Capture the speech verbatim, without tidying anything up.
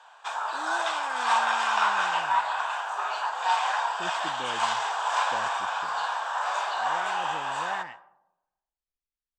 Push the button, start the show. How's that?